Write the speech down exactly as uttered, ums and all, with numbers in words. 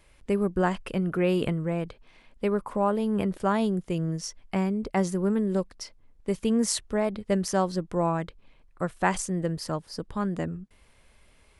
They were black and grey and red. They were crawling and flying things, and, as the women looked, the things spread themselves abroad, or fastened themselves upon them.